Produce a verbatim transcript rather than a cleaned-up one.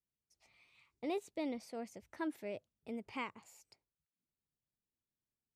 and it's been a source of comfort in the past.